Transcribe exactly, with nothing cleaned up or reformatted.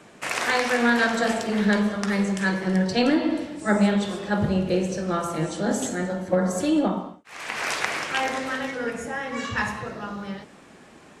Hi everyone, I'm Justine Hunt from Heinz and Hunt Entertainment. We're a management company based in Los Angeles, and I look forward to seeing you all. Hi everyone, I'm Marissa. I'm with Passport Mom Land.